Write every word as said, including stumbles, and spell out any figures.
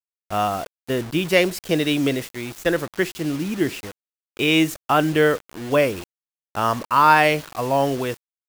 Uh, the D. James Kennedy Ministry Center for Christian Leadership is underway. Um, I, along with